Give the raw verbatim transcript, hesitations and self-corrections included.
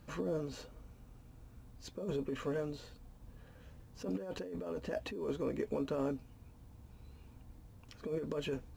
friends, supposedly friends. Someday I'll tell you about a tattoo I was going to get one time. I was going to get a bunch of